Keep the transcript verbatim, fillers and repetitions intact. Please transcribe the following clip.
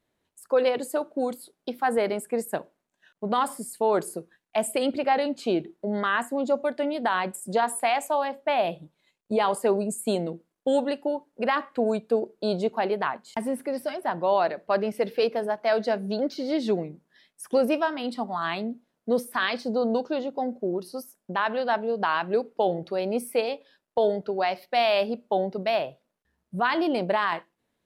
escolher o seu curso e fazer a inscrição. O nosso esforço é sempre garantir o máximo de oportunidades de acesso ao U F P R e ao seu ensino público, gratuito e de qualidade. As inscrições agora podem ser feitas até o dia vinte de junho, exclusivamente online, no site do Núcleo de Concursos w w w ponto n c ponto u f p r ponto b r. Vale lembrar